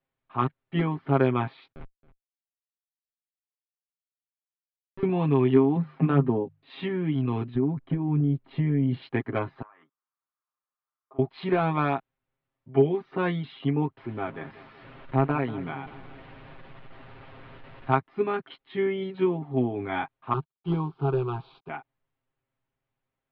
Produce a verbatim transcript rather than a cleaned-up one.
発表されました。雲の様子など周囲の状況に注意してください。こちらは防災下妻です。ただいま竜巻注意情報が発表されました。